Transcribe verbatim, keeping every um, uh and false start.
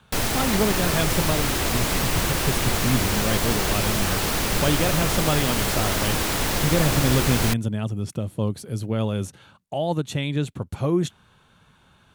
Well, you really got to have somebody. It's confusing, right? There's a lot in there. Well, you got to have somebody on your side, right? You got to have somebody looking at the ins and outs of this stuff, folks, as well as all the changes proposed